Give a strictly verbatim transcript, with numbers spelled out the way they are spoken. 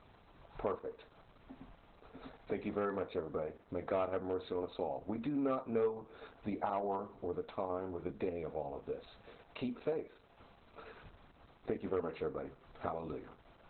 Perfect. Thank you very much, everybody. May God have mercy on us all. We do not know the hour or the time or the day of all of this. Keep faith. Thank you very much, everybody. Hallelujah.